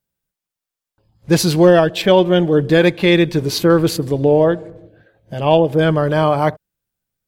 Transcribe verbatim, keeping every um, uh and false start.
This is where our children were dedicated to the service of the Lord, and all of them are now active